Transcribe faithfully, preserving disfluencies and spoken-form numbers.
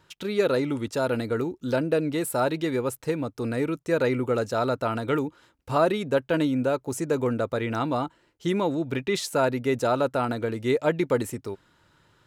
ರಾಷ್ಟ್ರೀಯ ರೈಲು ವಿಚಾರಣೆಗಳು, ಲಂಡನ್ಗೆ ಸಾರಿಗೆ ವ್ಯವಸ್ಥೆ ಮತ್ತು ನೈಋತ್ಯ ರೈಲುಗಳ ಜಾಲತಾಣಗಳು ಭಾರೀ ದಟ್ಟಣೆಯಿಂದ ಕುಸಿತಗೊಂಡ ಪರಿಣಾಮ ಹಿಮವು ಬ್ರಿಟಿಷ್ ಸಾರಿಗೆ ಜಾಲತಾಣಗಳಿಗೆ ಅಡ್ಡಿಪಡಿಸಿತು.